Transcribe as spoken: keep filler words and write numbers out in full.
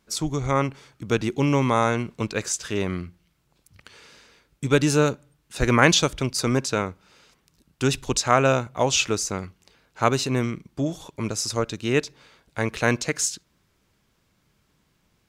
dazugehören, über die unnormalen und extremen. Über diese Vergemeinschaftung zur Mitte durch brutale Ausschlüsse habe ich in dem Buch, um das es heute geht, einen kleinen Text